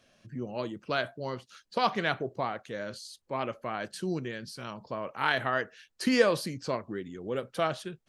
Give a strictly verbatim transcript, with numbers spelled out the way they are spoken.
View on all your platforms. Talking Apple Podcasts, Spotify, TuneIn, SoundCloud, iHeart, T L C Talk Radio. What up, Tasha?